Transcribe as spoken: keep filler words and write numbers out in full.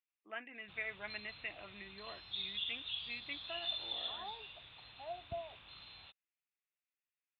London is very reminiscent of New York. Do you think? Do you think that or? I've heard that